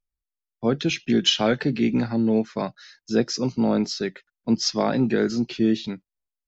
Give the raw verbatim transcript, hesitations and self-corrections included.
Heute spielt Schalke gegen Hannover sechsundneunzig, und zwar in Gelsenkirchen.